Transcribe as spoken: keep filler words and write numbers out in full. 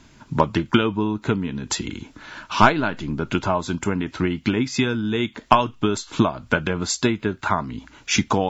but the global community, highlighting the two thousand twenty-three Glacier Lake outburst flood that devastated Thami. She called